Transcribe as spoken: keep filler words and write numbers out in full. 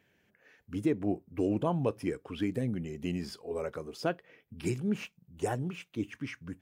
Bir de bu doğudan batıya, kuzeyden güneye deniz olarak alırsak gelmiş gelmiş geçmiş bütün